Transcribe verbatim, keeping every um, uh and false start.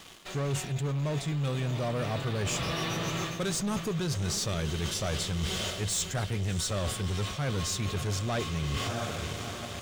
growth into a multi-million dollar operation. But it's not the business side that excites him. It's strapping himself into the pilot seat of his Lightning.